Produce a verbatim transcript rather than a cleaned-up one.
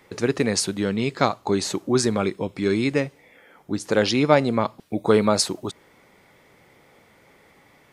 Četvrtine sudionika koji su uzimali opioide u istraživanjima u kojima su